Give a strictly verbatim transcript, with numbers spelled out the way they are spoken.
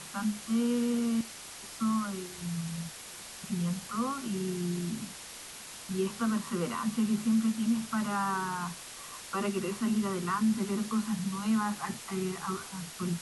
bastante eso de crecimiento y, y esta perseverancia que siempre tienes para, para querer salir adelante, ver cosas nuevas, actualizar